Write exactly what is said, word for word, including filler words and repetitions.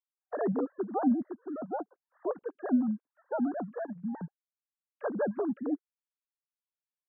Родился два месяца назад в Форт Кеннон, самый Афганистан. Когда Джон Крик